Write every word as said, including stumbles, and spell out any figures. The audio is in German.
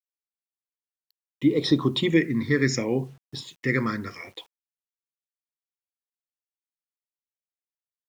Die Exekutive in Herisau ist der Gemeinderat.